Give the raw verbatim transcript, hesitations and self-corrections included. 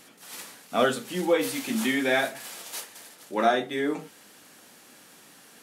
Now there's a few ways you can do that. What I do